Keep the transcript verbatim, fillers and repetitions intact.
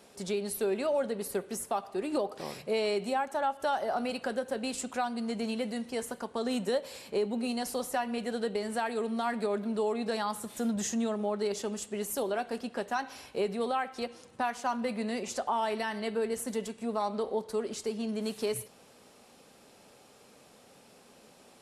söylüyor. Orada bir sürpriz faktörü yok. Ee, diğer tarafta Amerika'da tabii Şükran Günü nedeniyle dün piyasa kapalıydı. Ee, bugün yine sosyal medyada da benzer yorumlar gördüm. Doğruyu da yansıttığını düşünüyorum orada yaşamış birisi olarak. Hakikaten e, diyorlar ki Perşembe günü işte ailenle böyle sıcacık yuvanda otur, işte hindini kes,